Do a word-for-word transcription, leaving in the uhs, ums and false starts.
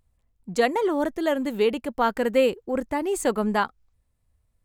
ஜன்னல் ஓரத்துல இருந்து வேடிக்கை பார்க்கிறதே ஒரு தனி சுகம் தான்.